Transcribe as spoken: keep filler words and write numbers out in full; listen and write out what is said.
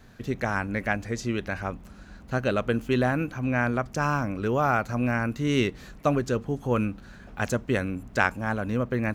วิธีการในการใช้ชีวิตนะครับถ้าเกิดเราเป็นฟรีแลนซ์ทำงานรับจ้างหรือว่าทำงานที่ต้องไปเจอผู้คนอาจจะเปลี่ยนจากงานเหล่านี้มาเป็นงาน